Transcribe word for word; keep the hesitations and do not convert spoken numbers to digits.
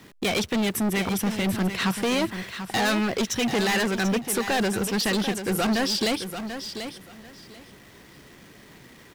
Ja, ich bin jetzt ein sehr großer Fan von Kaffee. Ähm, ich trinke den leider sogar mit Zucker, das ist wahrscheinlich jetzt besonders schlecht.